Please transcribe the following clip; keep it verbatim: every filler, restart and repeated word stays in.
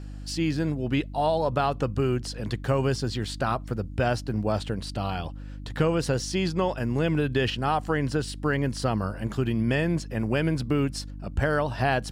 season will be all about the boots, and Tecovas is your stop for the best in Western style. Tecovas has seasonal and limited edition offerings this spring and summer, including men's and women's boots, apparel, hats,